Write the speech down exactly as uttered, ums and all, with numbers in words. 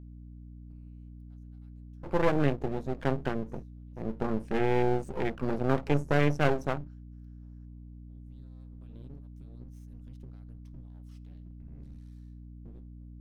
Pues realmente yo soy cantante, entonces eh, como es una orquesta de salsa,